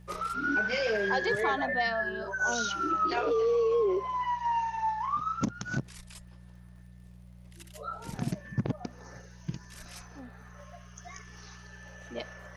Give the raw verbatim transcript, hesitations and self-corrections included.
I did. I just found a bell. Oh my god.